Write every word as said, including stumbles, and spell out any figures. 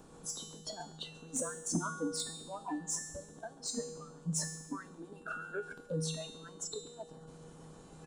Institute touch resides not in straight lines, but in unstraight lines, or in many curved and straight lines together.